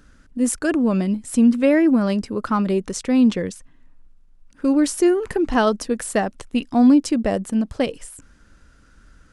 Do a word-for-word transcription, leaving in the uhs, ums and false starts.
This good woman seemed very willing to accommodate the strangers, who were soon compelled to accept the only two beds in the place.